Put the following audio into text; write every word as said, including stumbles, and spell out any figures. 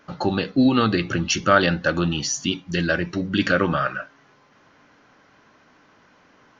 come uno dei principali antagonisti della Repubblica Romana.